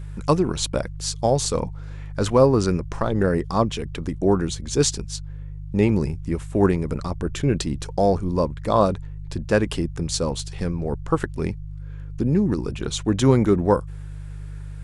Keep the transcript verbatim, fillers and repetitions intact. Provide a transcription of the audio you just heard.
In other respects also, as well as in the primary object of the order's existence, namely the affording of an opportunity to all who loved God to dedicate themselves to Him more perfectly, the new religious were doing good work.